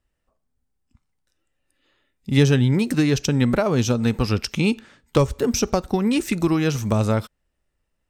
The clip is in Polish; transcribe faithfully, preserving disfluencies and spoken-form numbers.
Jeżeli nigdy jeszcze nie brałeś żadnej pożyczki, to w tym przypadku nie figurujesz w bazach.